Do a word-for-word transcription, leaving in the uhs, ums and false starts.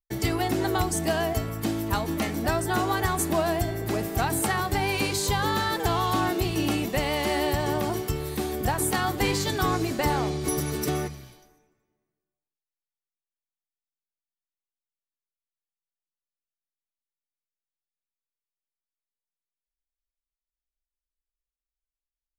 doing the most good, helping those no one else would, with the Salvation Army Bell, the Salvation Army Bell.